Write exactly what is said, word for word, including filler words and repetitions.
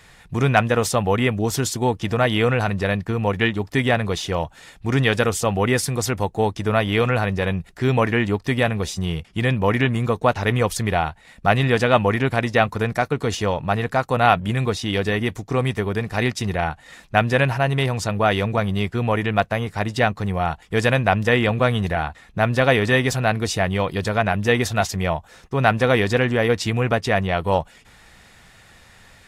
물은 남자로서 머리에 못을 쓰고 기도나 예언을 하는 자는 그 머리를 욕되게 하는 것이요 물은 여자로서 머리에 쓴 것을 벗고 기도나 예언을 하는 자는 그 머리를 욕되게 하는 것이니 이는 머리를 민 것과 다름이 없습니다. 만일 여자가 머리를 가리지 않거든 깎을 것이요 만일 깎거나 미는 것이 여자에게 부끄러움이 되거든 가릴지니라. 남자는 하나님의 형상과 영광이니 그 머리를 마땅히 가리지 않거니와 여자는 남자의 영광이니라. 남자가 여자에게서 난 것이 아니요 여자가 남자에게서 났으며 또 남자가 여자를 위하여 짐을 받지 아니하고